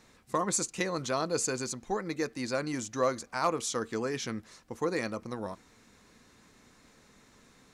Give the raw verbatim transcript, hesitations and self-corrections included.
Pharmacist Kaylin Jonda says it's important to get these unused drugs out of circulation before they end up in the wrong